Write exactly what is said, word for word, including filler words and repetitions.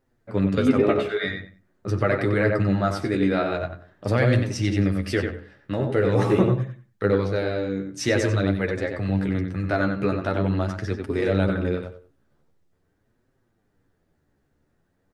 con toda esta parte de, o sea, para que hubiera como más fidelidad a, o sea, obviamente sigue siendo ficción, ¿no? Pero, Sí, pero, o sea, sí hace una diferencia, como que lo intentaran plantar lo más que se pudiera a la realidad.